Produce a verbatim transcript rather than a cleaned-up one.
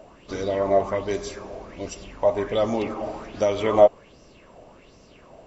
erau analfabeți, nu știu, poate e prea mult, dar jurnal